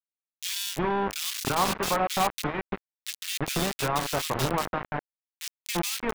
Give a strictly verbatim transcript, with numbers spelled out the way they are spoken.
जो ग्राम से बड़ा था पेड़ जिसमें ग्राम का समूह आता है, उसके